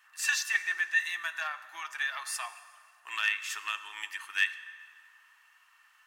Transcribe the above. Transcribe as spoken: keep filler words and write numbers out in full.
چ شتێک دەبێت ئێمەدا بگۆڕدرێ ئەو ساڵ؟ وەڵای ئینشەڵا بە ئومیدی خودای